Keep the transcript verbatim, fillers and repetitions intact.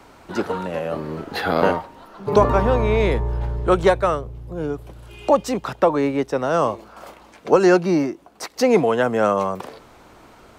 이제 겁내요. 음, 자. 네. 또 아까 형이 여기 약간 꽃집 같다고 얘기했잖아요. 원래 여기 특징이 뭐냐면